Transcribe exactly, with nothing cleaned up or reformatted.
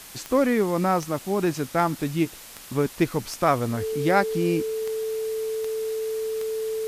історію, вона знаходиться там тоді в тих обставинах, як і